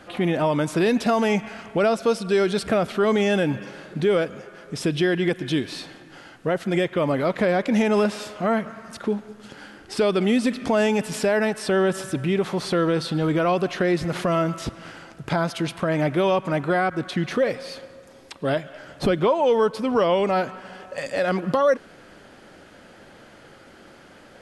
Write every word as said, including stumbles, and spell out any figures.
communion elements. They didn't tell me what I was supposed to do, just kind of throw me in and do it. He said, Jared, you get the juice. Right from the get-go, I'm like, okay, I can handle this. All right, that's cool. So the music's playing. It's a Saturday night service. It's a beautiful service. You know, we got all the trays in the front. The pastor's praying. I go up and I grab the two trays, right? So I go over to the row and I and I'm about ready.